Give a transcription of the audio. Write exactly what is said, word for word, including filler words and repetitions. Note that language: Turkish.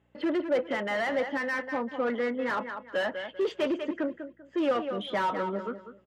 Çocuk veterinere veteriner kontrollerini yaptı. Hiç de bir sıkıntısı yokmuş yavrumuzun.